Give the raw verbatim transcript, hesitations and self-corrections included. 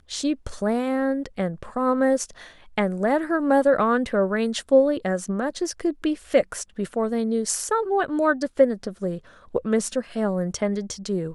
She planned and promised and led her mother on to arrange fully as much as could be fixed before they knew somewhat more definitively what Mister Hale intended to do.